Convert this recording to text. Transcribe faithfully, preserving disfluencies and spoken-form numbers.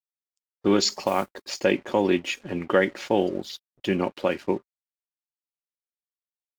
Lewis Clark State College and Great Falls do not play football.